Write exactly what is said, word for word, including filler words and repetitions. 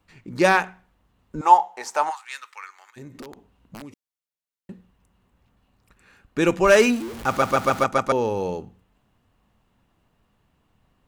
Ya no estamos viendo por el momento mucho, pero por ahí